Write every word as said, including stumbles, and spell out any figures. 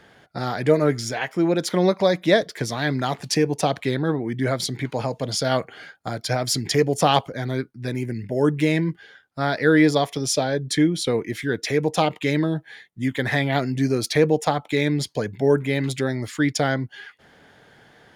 Uh, I don't know exactly what it's going to look like yet because I am not the tabletop gamer, but we do have some people helping us out uh, to have some tabletop and uh, then even board game uh, areas off to the side too. So if you're a tabletop gamer, you can hang out and do those tabletop games, play board games during the free time.